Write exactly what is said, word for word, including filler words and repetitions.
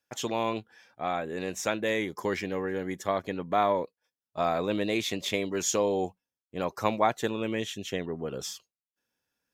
watch along. Uh, and then Sunday, of course, you know, we're going to be talking about uh, Elimination Chamber. So, you know, come watch an Elimination Chamber with us.